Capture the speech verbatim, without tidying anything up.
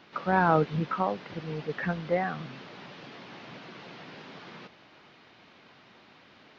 crowd, he called to me to come down.